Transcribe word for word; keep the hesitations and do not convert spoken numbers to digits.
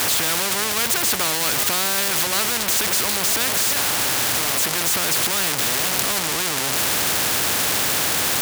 Yeah, we're, we're, we're just about, what, five eleven, six, almost six? It's a good-sized plane. Unbelievable.